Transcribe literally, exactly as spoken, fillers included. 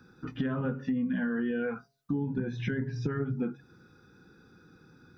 Gallatin Area School District serves the